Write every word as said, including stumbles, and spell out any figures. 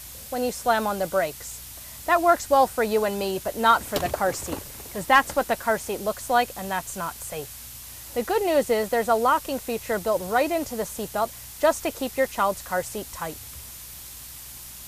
when you slam on the brakes. That works well for you and me, but not for the car seat, because that's what the car seat looks like, and that's not safe. The good news is there's a locking feature built right into the seatbelt just to keep your child's car seat tight.